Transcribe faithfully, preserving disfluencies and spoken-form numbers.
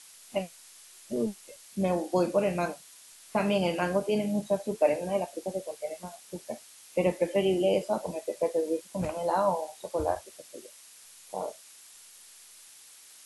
me voy por el mango. También el mango tiene mucho azúcar, es una de las frutas que contiene más azúcar, pero es preferible eso a comerte, preferible comer un helado o un chocolate, qué sé yo, ¿sabes?